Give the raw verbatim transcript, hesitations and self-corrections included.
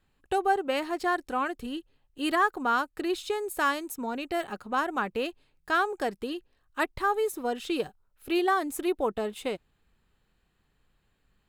October બે હજાર ત્રણથી ઇરાકમાં ક્રિશ્ચિયન સાયન્સ મોનિટર અખબાર માટે કામ કરતી અઠ્ઠાવીસ વર્ષીય ફ્રીલાન્સ રિપોર્ટર છે.